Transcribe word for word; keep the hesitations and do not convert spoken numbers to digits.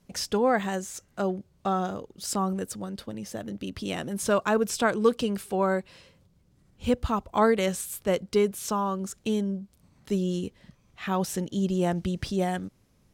next door has a, a song that's one twenty-seven B P M. And so I would start looking for hip hop artists that did songs in the house and E D M B P M